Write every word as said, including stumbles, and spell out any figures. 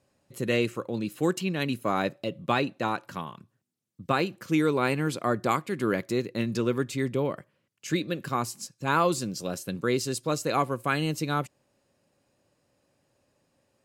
today for only fourteen ninety-five at Byte dot com. Byte clear aligners are doctor-directed and delivered to your door. Treatment costs thousands less than braces, plus they offer financing options.